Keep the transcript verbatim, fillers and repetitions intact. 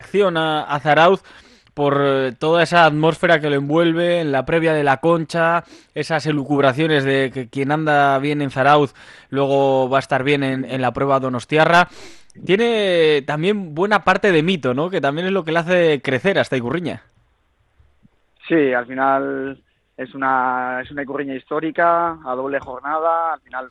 acción a, a Zarauz por toda esa atmósfera que lo envuelve en la previa de la Concha, esas elucubraciones de que quien anda bien en Zarauz luego va a estar bien en, en la prueba donostiarra. Tiene también buena parte de mito, ¿no? Que también es lo que le hace crecer hasta Ikurriña. Sí, al final es una es una Ikurriña histórica, a doble jornada, al final